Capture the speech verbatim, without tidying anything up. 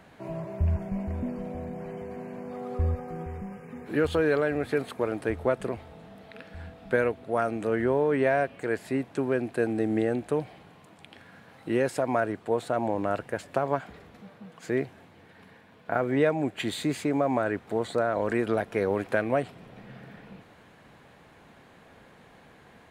Yo soy del año mil novecientos cuarenta y cuatro, pero cuando yo ya crecí tuve entendimiento y esa mariposa monarca estaba, ¿sí? Había muchísima mariposa, la que ahorita no hay.